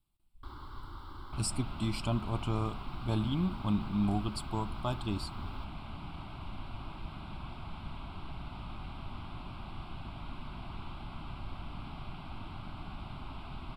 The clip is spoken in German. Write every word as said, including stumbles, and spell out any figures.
Es gibt die Standorte Berlin und Moritzburg bei Dresden.